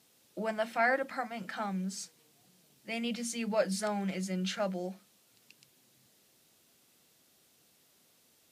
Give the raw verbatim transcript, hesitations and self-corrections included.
when the fire department comes, they need to see what zone is in trouble.